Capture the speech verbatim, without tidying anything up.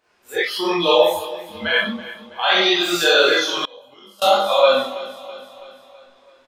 Sechs-Stunden-Lauf, Moment. Eigentlich ist es ja sechs Stunden auf Münster, aber